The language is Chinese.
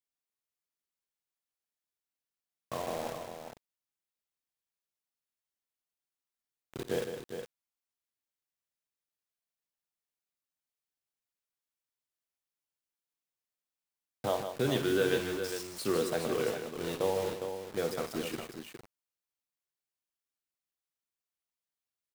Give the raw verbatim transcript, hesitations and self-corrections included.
哦，对对对，好，可是你不是在这边这边住了三个月，你都都没有尝试去去。